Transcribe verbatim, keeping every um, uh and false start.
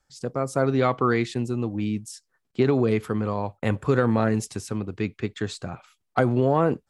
step outside of the operations and the weeds, get away from it all, and put our minds to some of the big picture stuff. I want